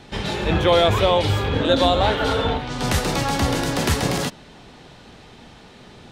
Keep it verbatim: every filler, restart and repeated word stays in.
enjoy ourselves, live our life.